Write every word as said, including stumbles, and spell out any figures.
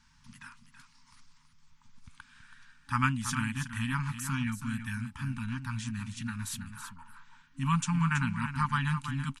다만 이스라엘의 대량 학살 여부에 대한 판단을 당시 내리진 않았습니다. 이번 청문회는 라파 관련 긴급